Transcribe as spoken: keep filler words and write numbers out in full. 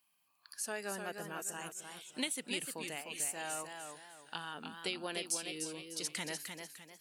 So I go so and let them outside. outside. And it's a beautiful, it's a beautiful day. day. So um, um, they wanted they to, to just kind of, kind of